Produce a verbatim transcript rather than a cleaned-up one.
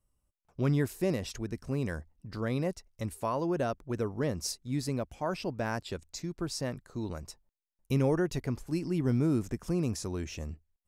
When you're finished with the cleaner, drain it and follow it up with a rinse using a partial batch of two percent coolant. In order to completely remove the cleaning solution,